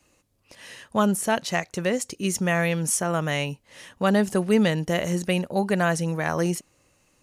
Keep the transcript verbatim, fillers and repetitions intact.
One such activist is Mariam Salameh, one of the women that has been organising rallies